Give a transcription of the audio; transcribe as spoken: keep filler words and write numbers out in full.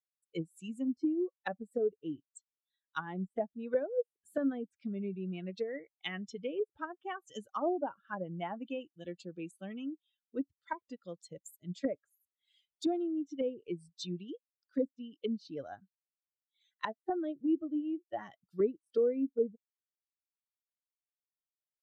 is Season two, Episode eight. I'm Stephanie Rose, Sunlight's Community Manager, and today's podcast is all about how to navigate literature-based learning with practical tips and tricks. Joining me today is Judy, Christy, and Sheila. At Sunlight, we believe that great stories live